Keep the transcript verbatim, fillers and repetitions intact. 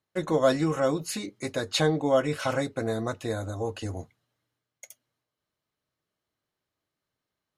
Aurreko gailurra utzi eta txangoari jarraipena ematea dagokigu.